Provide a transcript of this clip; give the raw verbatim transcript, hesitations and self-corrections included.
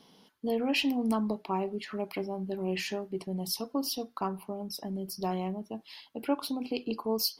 The irrational number pi, which represents the ratio between a circle's circumference and its diameter, approximately equals